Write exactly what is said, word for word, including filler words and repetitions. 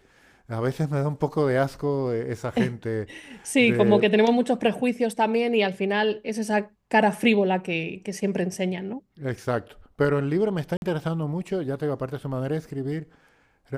A veces me da un poco de asco eh, esa gente Sí, como que de... tenemos muchos prejuicios también y al final es esa cara frívola que, que siempre enseñan, ¿no? Exacto. Pero el libro me está interesando mucho, ya te digo, aparte de su manera de escribir,